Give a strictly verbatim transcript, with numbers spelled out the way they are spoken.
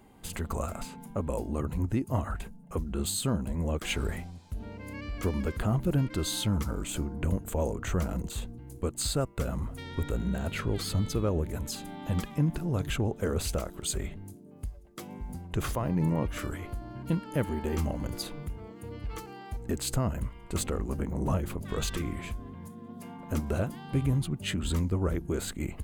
Masterclass about learning the art of discerning luxury. From the confident discerners who don't follow trends, but set them with a natural sense of elegance and intellectual aristocracy, to finding luxury in everyday moments. It's time to start living a life of prestige. And that begins with choosing the right whiskey.